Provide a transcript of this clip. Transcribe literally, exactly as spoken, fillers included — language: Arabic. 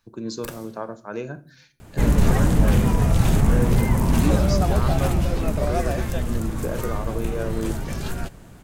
ممكن يزورها ويتعرف عليها. دي أصل عمل من الفئات العربية